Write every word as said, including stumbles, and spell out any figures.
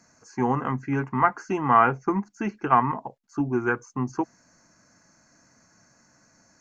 empfiehlt maximal fünfzig Gramm zugesetzten Zucker.